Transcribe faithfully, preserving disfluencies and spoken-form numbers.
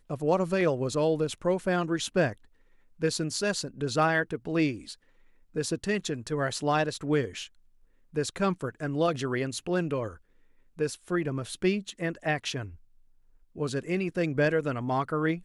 Of what avail was all this profound respect, this incessant desire to please, this attention to our slightest wish, this comfort and luxury and splendor, this freedom of speech and action? Was it anything better than a mockery?